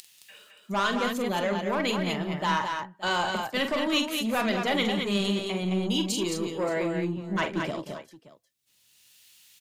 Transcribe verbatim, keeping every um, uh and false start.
Ron gets a letter warning him that uh, it's been a couple weeks, you haven't done anything, and you need to, or you might be killed.